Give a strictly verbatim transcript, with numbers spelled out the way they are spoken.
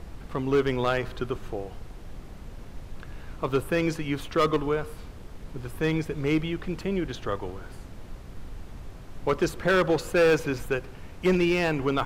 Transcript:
from living life to the full. Of the things that you've struggled with, with the things that maybe you continue to struggle with. What this parable says is that in the end, when the